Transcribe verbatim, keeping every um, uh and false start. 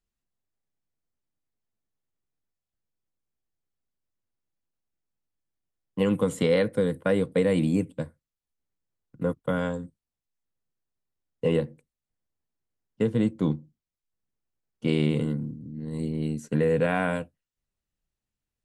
En un concierto, en el estadio, para ir a vivirla. No para... Ya, mira, ¿qué feliz tú? Que eh, celebrar